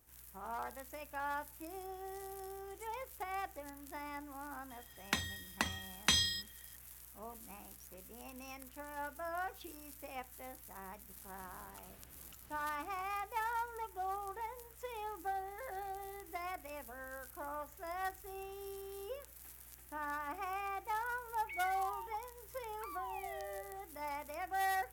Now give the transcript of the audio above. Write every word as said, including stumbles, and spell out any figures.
For the sake of Judas, patterns, and one of them in hand. Old Nancy been in trouble, she stepped aside to cry. So I had all the gold and silver that ever crossed the sea. So I had all the gold and silver that ever